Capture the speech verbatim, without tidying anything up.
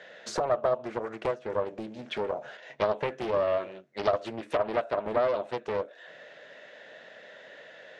Sans la barbe de George Lucas, tu vois, genre les baby, tu vois, genre. Et en fait, et, euh, il leur dit, mais fermez-la, fermez-la, et en fait, euh,